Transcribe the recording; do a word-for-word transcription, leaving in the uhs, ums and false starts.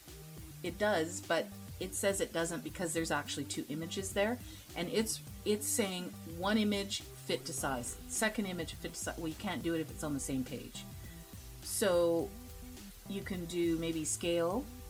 It does, but it says it doesn't because there's actually two images there, and it's it's saying one image fit to size, second image fit to size. Well, you can't do it if it's on the same page. So you can do maybe scale